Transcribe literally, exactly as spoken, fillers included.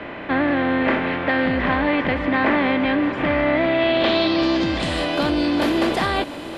từ hơi tới